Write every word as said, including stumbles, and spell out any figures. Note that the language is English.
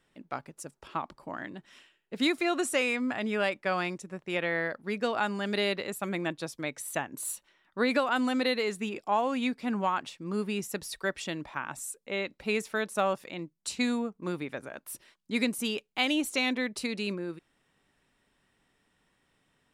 and buckets of popcorn. If you feel the same and you like going to the theater, Regal Unlimited is something that just makes sense. Regal Unlimited is the all-you-can-watch movie subscription pass. It pays for itself in two movie visits. You can see any standard two D movie